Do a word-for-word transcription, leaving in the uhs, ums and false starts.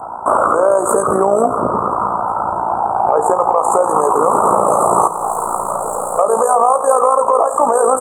É, cento e um. Vai ser no procedimento, viu? Tá liberado e agora coragem de comer, viu?